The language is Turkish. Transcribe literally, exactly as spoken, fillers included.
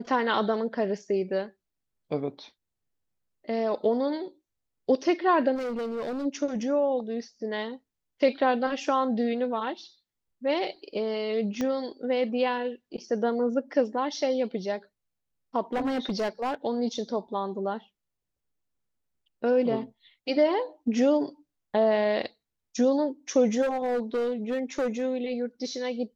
Bir tane adamın karısıydı. Evet. Ee, onun o tekrardan evleniyor. Onun çocuğu oldu üstüne. Tekrardan şu an düğünü var. Ve e, June ve diğer işte damızlık kızlar şey yapacak. Patlama yapacaklar. Onun için toplandılar. Öyle. Öyle. Bir de June e, June'un çocuğu oldu. June çocuğuyla yurt dışına gitti.